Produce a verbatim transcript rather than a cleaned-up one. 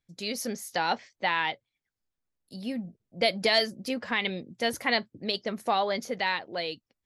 do some stuff that you that does do kind of does kind of make them fall into that like